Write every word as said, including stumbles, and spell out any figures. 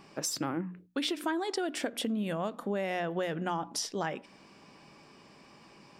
snow. We should finally do a trip to New York where we're not like